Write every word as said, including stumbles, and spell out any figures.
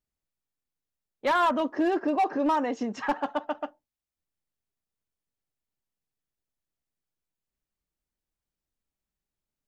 야, 너 그, 그거 그만해, 진짜.